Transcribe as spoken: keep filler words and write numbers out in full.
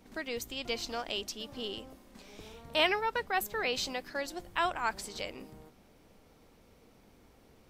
produce the additional A T P. Anaerobic respiration occurs without oxygen.